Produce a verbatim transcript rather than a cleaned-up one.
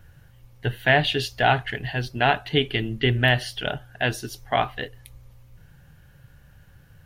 The fascist doctrine has not taken de Maistre as its prophet.